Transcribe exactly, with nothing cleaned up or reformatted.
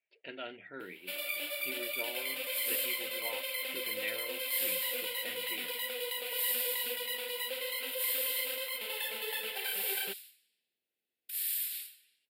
and unhurried, he resolved that he would walk through the narrow streets of Tangier.